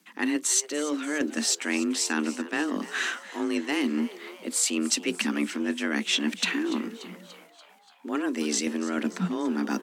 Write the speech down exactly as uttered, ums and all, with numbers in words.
and had still heard the strange sound of the bell, only then it seemed to be coming from the direction of town. One of these even wrote a poem about